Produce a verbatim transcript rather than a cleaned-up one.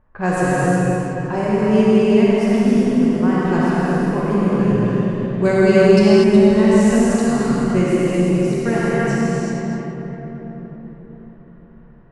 Cousins, I am leaving next week with my husband for England, where we intend to pass some time visiting his friends.